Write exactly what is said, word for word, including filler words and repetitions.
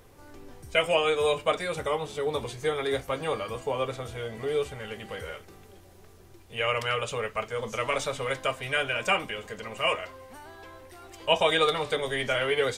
Se han jugado todos los partidos, acabamos en segunda posición en la Liga Española. Dos jugadores han sido incluidos en el equipo ideal. Y ahora me habla sobre el partido contra el Barça, sobre esta final de la Champions que tenemos ahora. Ojo, aquí lo tenemos, tengo que quitar el vídeo, que